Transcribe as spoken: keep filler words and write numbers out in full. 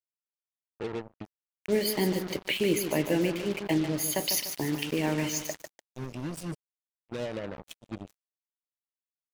Bruce ended the piece by vomiting and was subsequently arrested.